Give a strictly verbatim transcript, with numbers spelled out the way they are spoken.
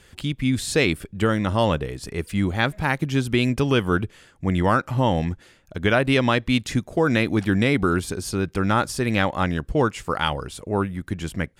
keep you safe during the holidays. If you have packages being delivered when you aren't home, a good idea might be to coordinate with your neighbors so that they're not sitting out on your porch for hours. Or you could just make